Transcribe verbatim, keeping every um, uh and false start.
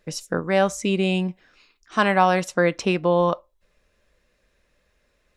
for rail seating, one hundred dollars for a table.